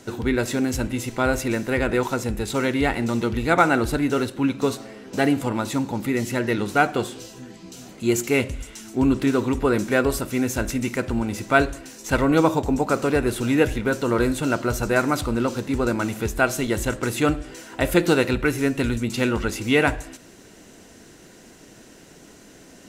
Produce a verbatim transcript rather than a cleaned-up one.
de jubilaciones anticipadas y la entrega de hojas en tesorería en donde obligaban a los servidores públicos a dar información confidencial de los datos. Y es que un nutrido grupo de empleados afines al sindicato municipal se reunió bajo convocatoria de su líder Gilberto Lorenzo en la Plaza de Armas con el objetivo de manifestarse y hacer presión a efecto de que el presidente Luis Michel los recibiera.